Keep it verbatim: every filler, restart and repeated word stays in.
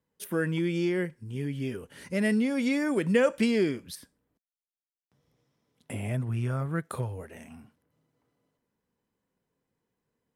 For a new year, new you. And a new you with no pubes. And we are recording.